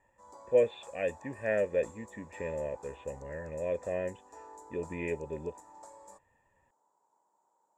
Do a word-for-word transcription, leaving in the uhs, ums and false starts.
Plus, I do have that YouTube channel out there somewhere, and a lot of times you'll be able to look